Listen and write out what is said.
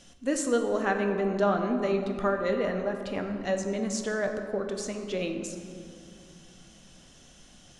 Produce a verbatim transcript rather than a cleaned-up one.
This little having been done, they departed and left him as minister at the court of Saint James.